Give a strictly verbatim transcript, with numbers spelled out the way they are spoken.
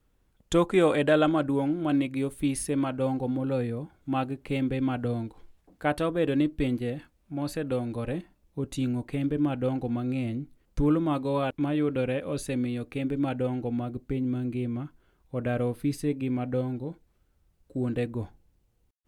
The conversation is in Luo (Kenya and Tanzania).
Tokyo e dala maduong' ma nigi ofise madongo moloyo mag kembe madongo. Kata obedo ni pinje mosedongore oting'o kembe madongo mang'eny, thuolo mag ohala mayudore osemiyo kembe madongo mag piny mangima odaro ofisegi madongo kuondego.